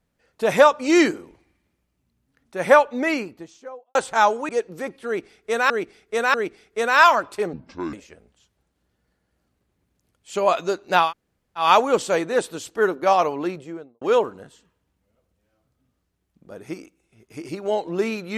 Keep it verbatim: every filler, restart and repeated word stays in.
to help you, to help me, to show us how we get victory in our, in our, in our temptations. So uh, the, now, I will say this, the Spirit of God will lead you in the wilderness, but He, He, he won't lead you